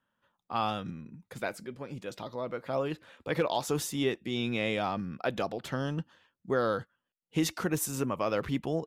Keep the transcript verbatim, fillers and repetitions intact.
Um, because that's a good point. He does talk a lot about calories, but I could also see it being a um a double turn where his criticism of other people